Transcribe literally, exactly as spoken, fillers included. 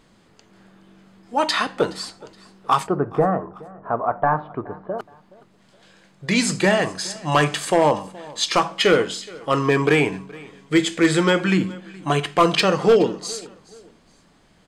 What happens after the gangs have attached to the cell? These gangs might form structures on membrane which presumably might puncture holes.